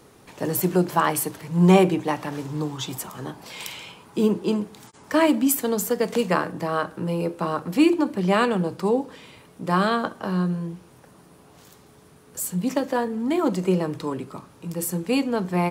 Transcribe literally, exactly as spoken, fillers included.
da nas je bilo dvajset, ne bi bila tam med množico. Ne? In, in kaj je bistveno vsega tega, da me je pa vedno peljalo na to, da um, sem videla, da ne oddelam toliko in da sem vedno več